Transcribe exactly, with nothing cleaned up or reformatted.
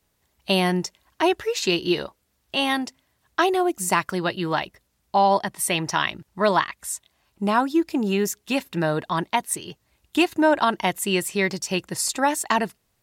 and I appreciate you, and I know exactly what you like, all at the same time. Relax. Now you can use gift mode on Etsy. Gift mode on Etsy is here to take the stress out of